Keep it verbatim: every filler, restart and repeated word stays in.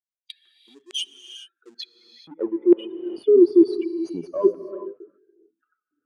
In addition, continuing education services to business owners.